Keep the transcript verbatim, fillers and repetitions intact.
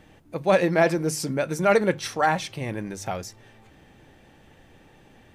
What? Imagine this cement. There's not even a trash can in this house.